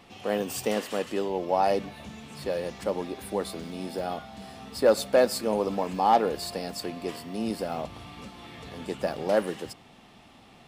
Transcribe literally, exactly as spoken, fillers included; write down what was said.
Brandon's stance might be a little wide. See how he had trouble getting forcing the knees out. See how Spence is going with a more moderate stance so he can get his knees out and get that leverage.